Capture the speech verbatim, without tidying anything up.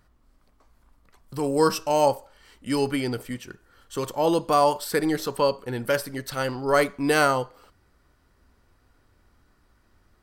the worse off you'll be in the future. So it's all about setting yourself up and investing your time right now